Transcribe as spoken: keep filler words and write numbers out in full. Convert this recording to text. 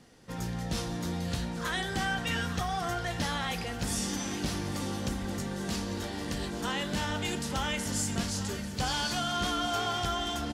Twice as much to